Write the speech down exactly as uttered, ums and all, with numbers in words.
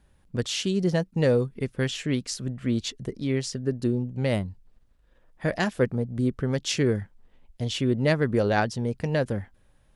but she did not know if her shrieks would reach the ears of the doomed men. Her effort might be premature, and she would never be allowed to make another.